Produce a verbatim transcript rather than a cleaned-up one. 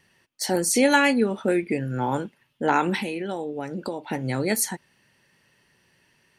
陳師奶要去元朗欖起路搵個朋友一齊